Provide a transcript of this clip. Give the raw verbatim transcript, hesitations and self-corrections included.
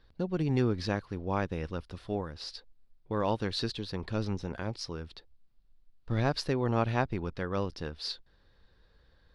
Nobody knew exactly why they had left the forest, where all their sisters and cousins and aunts lived. Perhaps they were not happy with their relatives.